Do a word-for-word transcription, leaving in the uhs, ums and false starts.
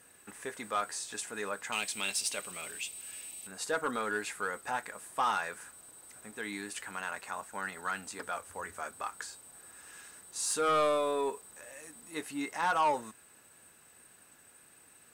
fifty bucks just for the electronics minus the stepper motors. And the stepper motors for a pack of five, I think they're used coming out of California, runs you about forty-five bucks. So if you add all of